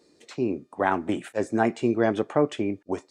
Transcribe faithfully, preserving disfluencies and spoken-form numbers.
ground beef has nineteen grams of protein with